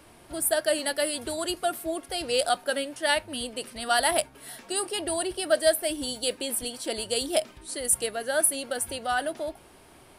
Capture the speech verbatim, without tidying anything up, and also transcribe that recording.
गुस्सा कहीं ना कहीं डोरी पर फूटते हुए अपकमिंग ट्रैक में दिखने वाला है, क्योंकि डोरी की वजह से ही ये बिजली चली गई है, जिसके वजह से बस्ती वालों को